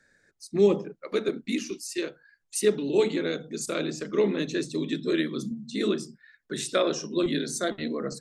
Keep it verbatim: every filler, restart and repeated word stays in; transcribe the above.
смотрят, об этом пишут все, все блогеры отписались, огромная часть аудитории возмутилась, посчитала, что блогеры сами его раскрутили.